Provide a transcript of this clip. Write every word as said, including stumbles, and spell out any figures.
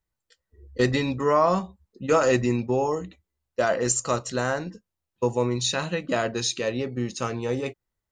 ادینبرا یا ادینبورگ در اسکاتلند دومین شهر گردشگری بریتانیای